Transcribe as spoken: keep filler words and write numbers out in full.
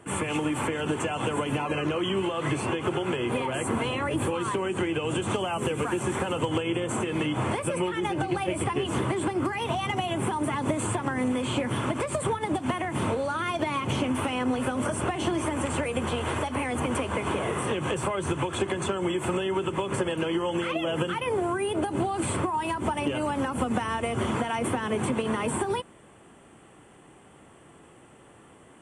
family fare that's out there right now. I mean, I know you love Despicable Me, correct? Yes, very and Toy fun. Story three, those are still out there, but right. this is kind of the latest in the, this the movies. This is kind of the latest. I mean, there's been great animated films out this summer and this year, but this is one of the better live-action family films, especially since it's rated G, that parents can take their kids. If, as far as the books are concerned, were you familiar with the books? I mean, I know you're only I eleven. Didn't, I didn't read the books growing up, but I yeah. knew enough about it that I found it to be nice. Celine